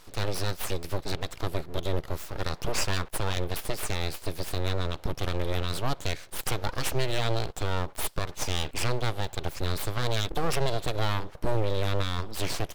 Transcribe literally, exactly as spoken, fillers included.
realizacji dwóch zabytkowych budynków ratusze. Cała inwestycja jest wyceniana na półtora miliona złotych, z czego aż milion to wsparcie rządowe, to dofinansowanie. Dołożymy do tego pół miliona ze środków